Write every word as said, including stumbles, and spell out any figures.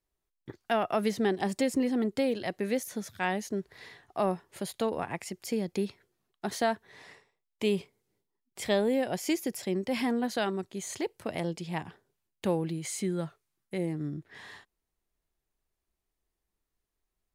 Og, og hvis man, altså det er sådan ligesom en del af bevidsthedsrejsen at forstå og acceptere det. Og så det tredje og sidste trin, det handler så om at give slip på alle de her dårlige sider. Øhm.